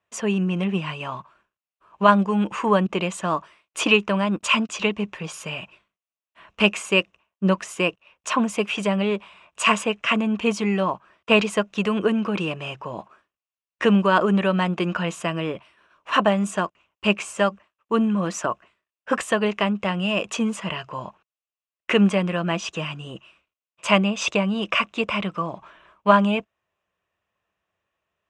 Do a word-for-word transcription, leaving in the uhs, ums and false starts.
소인민을 위하여 왕궁 후원들에서 칠 일 동안 잔치를 베풀세 백색, 녹색, 청색 휘장을 자색 가는 배줄로 대리석 기둥 은고리에 매고 금과 은으로 만든 걸상을 화반석, 백석, 운모석, 흑석을 깐 땅에 진설하고 금잔으로 마시게 하니 잔의 식양이 각기 다르고 왕의